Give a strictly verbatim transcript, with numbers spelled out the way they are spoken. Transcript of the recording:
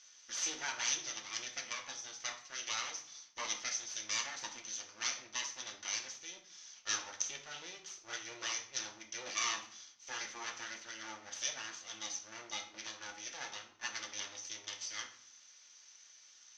Receive our range, and if anything happens in those top three days, then efficiency matters. I think it's a great investment in Dynasty uh, or keeper leagues, where you might, you know, we do have thirty-four, thirty-three-year-old receivers in this room that we don't know if either of them are going to be on this team next year.